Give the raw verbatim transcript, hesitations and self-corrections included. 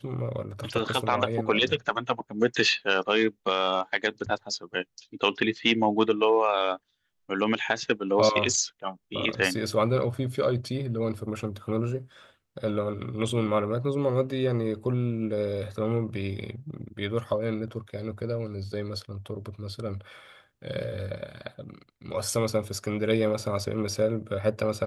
ولا انت تخصص دخلت عندك في معين ولا؟ كليتك، طب انت ما كملتش آه، طيب آه، حاجات بتاعت حاسبات، انت قلت لي في موجود اللي هو آه، علوم الحاسب اللي هو سي اه اس، كان في ايه تاني؟ سي اس، وعندنا وفي في اي تي اللي هو انفورميشن تكنولوجي، اللي هو نظم المعلومات. نظم المعلومات دي يعني كل آه، اهتمامه بي بيدور حوالين النتورك يعني وكده، وان ازاي مثلا تربط مثلا آه، مؤسسة مثلا في اسكندرية مثلا على سبيل المثال بحتة مثلا